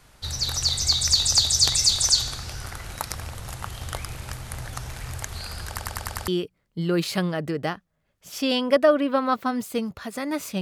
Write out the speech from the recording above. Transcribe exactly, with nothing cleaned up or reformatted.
ꯂꯣꯏꯁꯪ ꯑꯗꯨꯗ ꯁꯦꯡꯒꯗꯧꯔꯤꯕ ꯃꯐꯝꯁꯤꯡ ꯐꯖꯅ ꯁꯦꯡꯗꯣꯛ